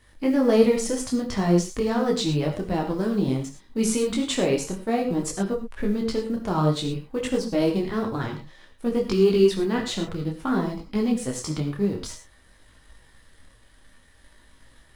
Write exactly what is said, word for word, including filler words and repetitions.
In the later systematized theology of the Babylonians, we seem to trace the fragments of a primitive mythology which was vague in outline, for the deities were not sharply defined and existed in groups.